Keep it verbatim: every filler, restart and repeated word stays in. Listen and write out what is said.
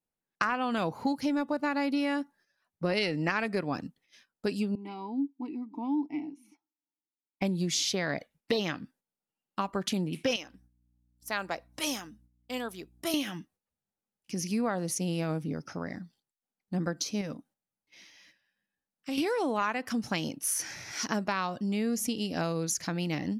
I don't know who came up with that idea, but it is not a good one. But you know what your goal is. And you share it. Bam. Opportunity. Bam. Soundbite. Bam. Interview. Bam. Because you are the C E O of your career. Number two, I hear a lot of complaints about new C E Os coming in